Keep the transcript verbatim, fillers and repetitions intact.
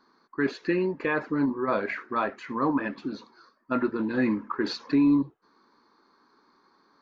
Christine Catherine Rush writes romances under the name Christine.